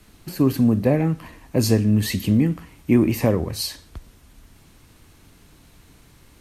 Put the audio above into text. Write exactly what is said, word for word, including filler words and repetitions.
ur tmudd ara azal n usegmi i tarwa-s.